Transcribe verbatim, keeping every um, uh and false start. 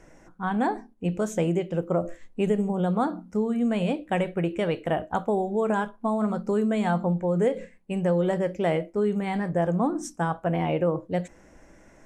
ஆனால் இப்போ செய்துட்ருக்குறோம். இதன் மூலமாக தூய்மையை கடைப்பிடிக்க வைக்கிறார். அப்போ ஒவ்வொரு ஆத்மாவும் நம்ம தூய்மை ஆகும்போது இந்த உலகத்தில் தூய்மையான தர்மம் ஸ்தாபனை ஆகிடும்.